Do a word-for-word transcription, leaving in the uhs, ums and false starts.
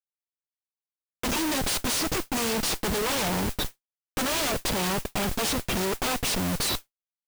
If you have specific needs for the layout, the Layout tab offers a few options.